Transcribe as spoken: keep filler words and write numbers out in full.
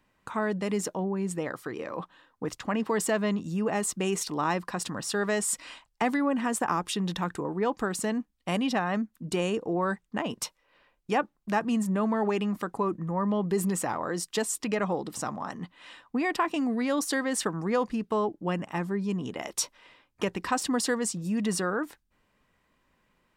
card that is always there for you. With twenty-four seven U S-based live customer service, everyone has the option to talk to a real person anytime, day or night. Yep, that means no more waiting for, quote, normal business hours just to get a hold of someone. We are talking real service from real people whenever you need it. Get the customer service you deserve.